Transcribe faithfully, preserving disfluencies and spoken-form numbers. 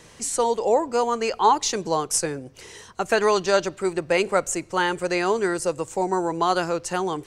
sold or go on the auction block soon. A federal judge approved a bankruptcy plan for the owners of the former Ramada Hotel on